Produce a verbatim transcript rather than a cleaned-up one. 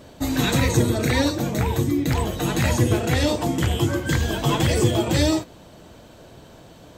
Abre ese barreo. Abre ese barreo.